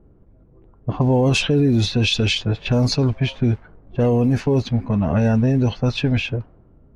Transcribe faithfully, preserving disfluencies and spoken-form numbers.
باباش خیلی دوستش داشته. چند سال پیش تو جوانی فوت میکنه. آینده این دختر چی میشه؟